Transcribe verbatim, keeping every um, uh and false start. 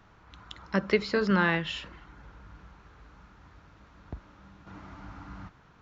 а ты все знаешь